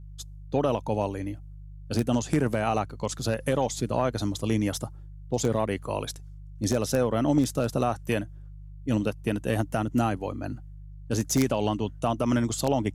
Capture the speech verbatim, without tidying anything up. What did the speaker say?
Todella kova linja. Ja siitä nousi hirveä äläkkä, koska se erosi siitä aikaisemmasta linjasta tosi radikaalisti. Niin siellä seurojen omistajista lähtien ilmoitettiin, että eihän tämä nyt näin voi mennä. Ja sitten siitä ollaan tullut, tämä on tämmöinen niin kuin salonkin